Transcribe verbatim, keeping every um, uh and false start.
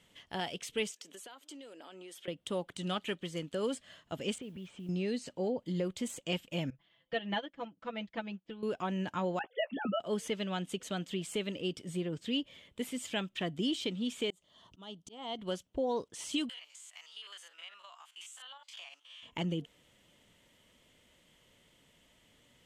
uh, expressed this afternoon on Newsbreak Talk do not represent those of S A B C News or Lotus F M. Got another com- comment coming through on our WhatsApp number oh seven one six one three seven eight oh three. This is from Pradesh, and he says, my dad was Paul Sugares and he was a member of the Salot gang, and they